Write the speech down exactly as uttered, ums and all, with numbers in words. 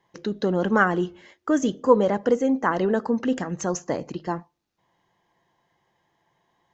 tutto normali, così come rappresentare una complicanza ostetrica.